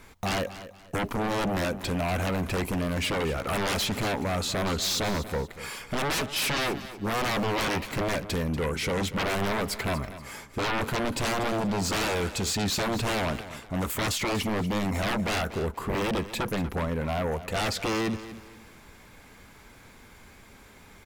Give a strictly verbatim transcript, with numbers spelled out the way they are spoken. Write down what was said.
I openly admit to not having taken in a show yet, unless you count last summer's Summer Folk. And I'm not sure when I'll be ready to commit to indoor shows, but I know it's coming. There will come a time when the desire to see some talent and the frustration of being held back will create a tipping point, and I will cascade